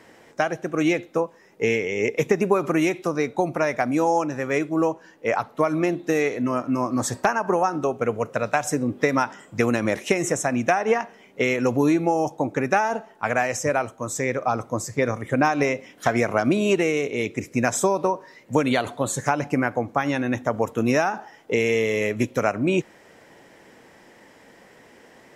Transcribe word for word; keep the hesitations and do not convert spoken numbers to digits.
Este proyecto, eh, este tipo de proyectos de compra de camiones, de vehículos, eh, actualmente no, no, no se están aprobando, pero por tratarse de un tema de una emergencia sanitaria, eh, lo pudimos concretar. Agradecer a los consejeros, a los consejeros regionales, Javier Ramírez, eh, Cristina Soto, bueno, y a los concejales que me acompañan en esta oportunidad, eh, Víctor Armí.